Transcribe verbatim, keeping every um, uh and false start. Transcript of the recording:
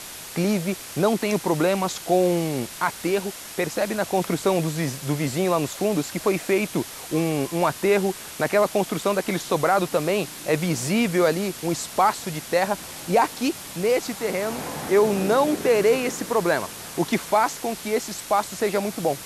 clive, não tenho problemas com aterro. Percebe na construção do, do vizinho lá nos fundos que foi feito um, um aterro. Naquela construção daquele sobrado também é visível ali um espaço de terra. E aqui, nesse terreno, eu não terei esse problema, o que faz com que esse espaço seja muito bom.